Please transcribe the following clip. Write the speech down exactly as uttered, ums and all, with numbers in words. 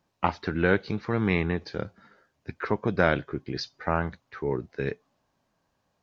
After lurking for a minute, the crocodile quickly sprang toward the